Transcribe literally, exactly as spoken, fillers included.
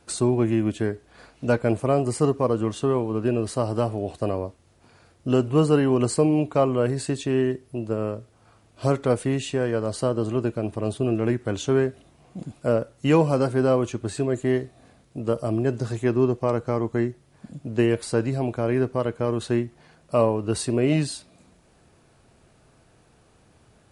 څه وغږېږو چې دا کنفرانس د څه دپاره جوړ شوی او د دې نه د څه اهدافو غوښتنه وه. له دوه زره یولسم کال راهیسې چې د هارت اف ایشیا یا د اعصاب د زړه د کنفرانسونو لړۍ پیل شوې، یو هدف یې دا و چې په سیمه کې د امنیت د ښه کېدو دپاره کار وکړي، د اقتصادي همکارۍ دپاره کار وسي او د سیمه ییز